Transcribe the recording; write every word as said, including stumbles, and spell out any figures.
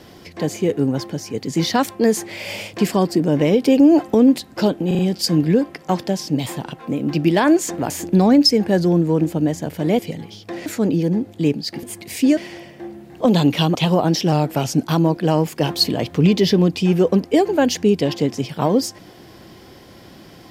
dass hier irgendwas passierte. Sie schafften es, die Frau zu überwältigen und konnten ihr zum Glück auch das Messer abnehmen. Die Bilanz, was neunzehn Personen wurden vom Messer verletzt, von ihren Lebensgefühlen. Vier. Und dann kam ein Terroranschlag, war es ein Amoklauf, gab es vielleicht politische Motive und irgendwann später stellt sich raus,